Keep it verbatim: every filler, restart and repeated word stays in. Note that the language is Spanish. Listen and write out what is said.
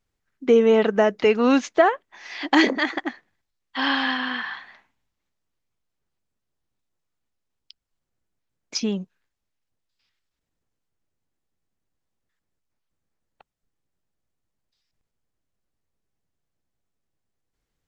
¿De verdad te gusta? Ah, sí,